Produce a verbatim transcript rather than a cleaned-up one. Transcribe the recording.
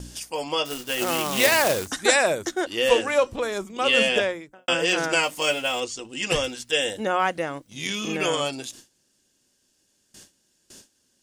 for Mother's Day weekend. Oh. Yes, yes. yes. For real players, Mother's yeah. Day. Uh, it's uh-huh. not fun at all, Sybil. You don't understand. No, I don't. You no. don't understand.